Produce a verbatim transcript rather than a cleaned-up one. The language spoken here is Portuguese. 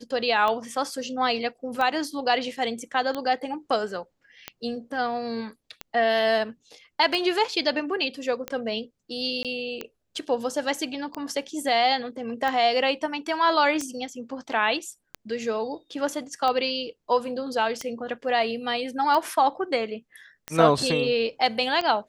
tutorial, você só surge numa ilha com vários lugares diferentes e cada lugar tem um puzzle. Então, é, é bem divertido, é bem bonito o jogo também. E, tipo, você vai seguindo como você quiser, não tem muita regra. E também tem uma lorezinha, assim, por trás do jogo, que você descobre ouvindo uns áudios que você encontra por aí, mas não é o foco dele. Só Não, sim. que é bem legal.